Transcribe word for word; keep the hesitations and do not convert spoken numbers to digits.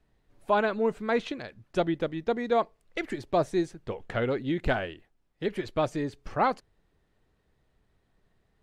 Find out more information at w w w dot ipswich buses dot co dot u k. Ipswich Buses, proud